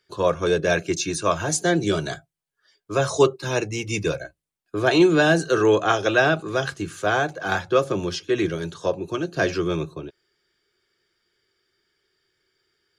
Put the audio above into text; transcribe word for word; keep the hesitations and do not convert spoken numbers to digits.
کارها یا درک چیزها هستند یا نه و خود تردیدی دارن و این وضع رو اغلب وقتی فرد اهداف مشکلی رو انتخاب میکنه تجربه میکنه.